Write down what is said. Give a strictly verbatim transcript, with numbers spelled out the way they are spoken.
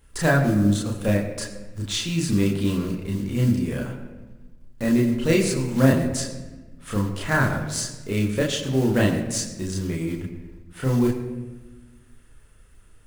Taboos affect the cheesemaking in India, and in place of rennet from calves, a vegetable rennet is made from which